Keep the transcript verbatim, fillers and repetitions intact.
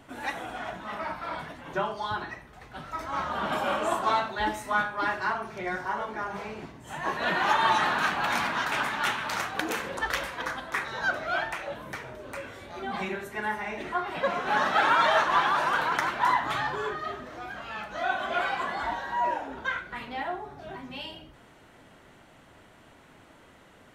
Don't want it. Swipe left, swipe right, I don't care. I don't got hands. You know, haters gonna hate. Okay. I know, I may